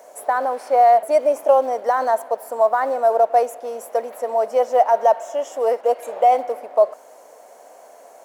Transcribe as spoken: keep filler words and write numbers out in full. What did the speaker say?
Stanął się z jednej strony dla nas podsumowaniem Europejskiej Stolicy Młodzieży, a dla przyszłych decydentów i pokoleń